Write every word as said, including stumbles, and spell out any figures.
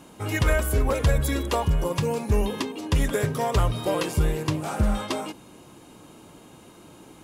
Give us the way native doctor don't know. He they call am poison.